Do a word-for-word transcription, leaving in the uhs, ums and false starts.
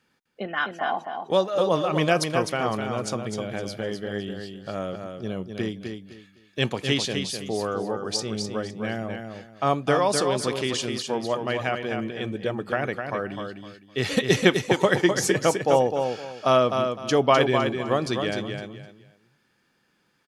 in that, in fall. that fall. Well, well, well I mean, that's, I mean, that's profound, profound, and that's something, and that's something that has very, very, uh, uh, you know, big, big implications, implications for, for what we're seeing, we're seeing right, right now. now. Um, there um, are also there implications, implications for what, for what might happen, happen in the Democratic, Democratic Party, Party if, if, for example, uh, Joe Biden, Joe Biden runs, runs again. again.